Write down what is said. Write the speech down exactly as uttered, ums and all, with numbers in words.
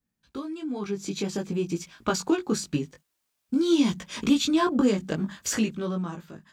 то он не может сейчас ответить, поскольку спит. «Нет, речь не об этом», — всхлипнула Марфа.